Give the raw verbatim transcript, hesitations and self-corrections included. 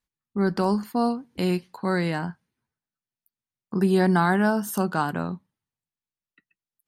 Rodolfo A. Coria, Leonardo Salgado.